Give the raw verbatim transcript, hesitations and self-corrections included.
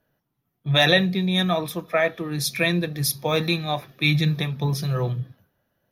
Valentinian also tried to restrain the despoiling of pagan temples in Rome.